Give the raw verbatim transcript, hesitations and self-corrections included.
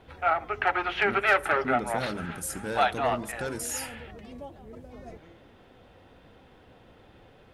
فعلا بس ده طبعا مفترس.